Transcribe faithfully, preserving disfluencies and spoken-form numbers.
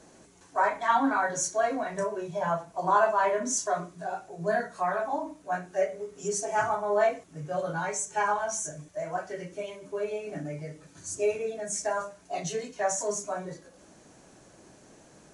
Right now in our display window, we have a lot of items from the Winter Carnival when they used to have on the lake. They built an ice palace and they elected a king and queen and they did skating and stuff. And Judy Kessel is going to